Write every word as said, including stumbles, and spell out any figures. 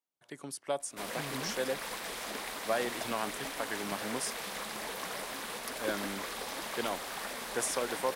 Praktikumsplatz, eine Praktikumsstelle, weil ich noch ein Pflichtpraktikum machen muss. Ähm, genau, das sollte vor